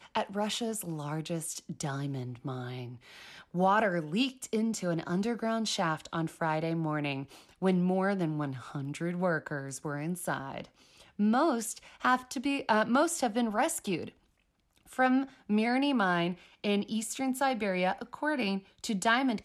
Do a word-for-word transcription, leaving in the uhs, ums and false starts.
At Russia's largest diamond mine, water leaked into an underground shaft on Friday morning when more than one hundred workers were inside. Most have to be, uh, most have been rescued from Mirny Mine in eastern Siberia, according to Diamond